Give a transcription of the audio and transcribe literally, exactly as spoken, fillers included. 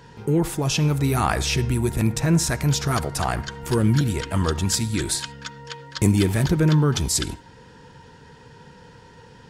or flushing of the eyes should be within ten seconds travel time for immediate emergency use. In the event of an emergency,